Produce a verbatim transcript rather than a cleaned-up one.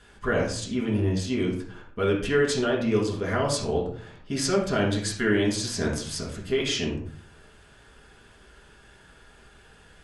Pressed, even in his youth, by the Puritan ideals of the household, he sometimes experienced a sense of suffocation.